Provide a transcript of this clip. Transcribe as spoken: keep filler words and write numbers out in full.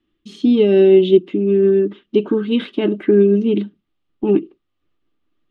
Ici, heu, j'ai pu découvrir quelques villes. Oui.